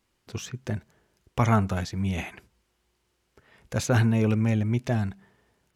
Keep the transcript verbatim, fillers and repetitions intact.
sitten parantaisi miehen. Tässähän ei ole meille mitään